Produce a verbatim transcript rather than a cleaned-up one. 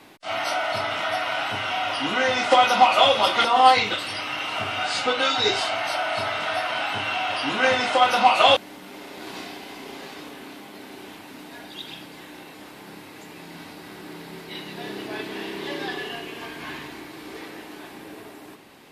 Really find the hot. Oh my God! Spanoulis. Really find the hot. Oh.